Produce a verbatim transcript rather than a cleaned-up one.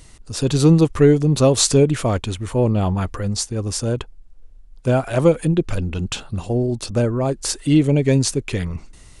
"The citizens have proved themselves sturdy fighters before now, my prince," the other said. "They are ever independent and hold to their rights even against the king."